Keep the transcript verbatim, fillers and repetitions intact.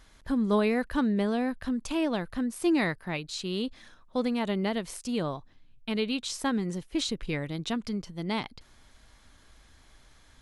"Come lawyer, come miller, come tailor, come singer," cried she, holding out a net of steel, and at each summons a fish appeared and jumped into the net.